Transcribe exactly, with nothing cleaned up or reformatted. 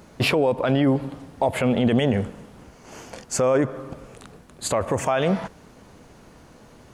show up a new option in the menu. So you start profiling.